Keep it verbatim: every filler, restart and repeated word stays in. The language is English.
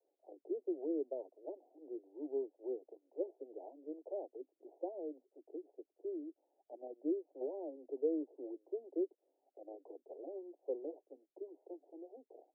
I give away about one hundred rubles worth of dressing gowns and carpets, besides a case of tea, and I gave wine to those who would drink it, and I got the land for less than two cents an acre.